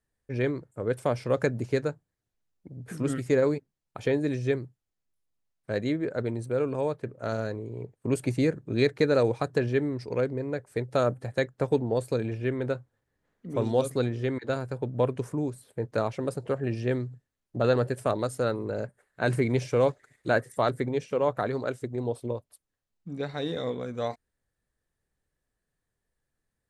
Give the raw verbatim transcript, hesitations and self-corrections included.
جيم، فبيدفع اشتراك قد كده بفلوس مم. كتير قوي عشان ينزل الجيم. فدي بيبقى بالنسبة له اللي هو تبقى يعني فلوس كتير. غير كده لو حتى الجيم مش قريب منك فانت بتحتاج تاخد مواصلة للجيم ده، بالظبط. فالمواصلة للجيم ده هتاخد برضه فلوس. فانت عشان مثلا تروح للجيم، بدل ما تدفع مثلا ألف جنيه اشتراك، لا تدفع ألف جنيه اشتراك عليهم ألف جنيه مواصلات. دي حقيقة والله. ده